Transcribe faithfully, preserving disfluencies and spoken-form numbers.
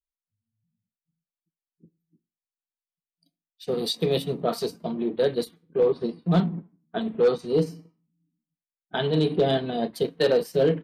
So estimation process completed. Just close this one and close this, and then you can uh, check the result.